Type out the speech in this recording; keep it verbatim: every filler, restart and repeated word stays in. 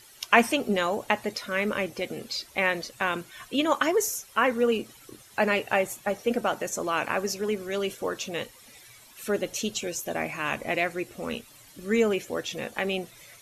I think no, at the time I didn't. And, um, you know, I was, I really, and I, I, I think about this a lot. I was really, really fortunate for the teachers that I had at every point, really fortunate. I mean,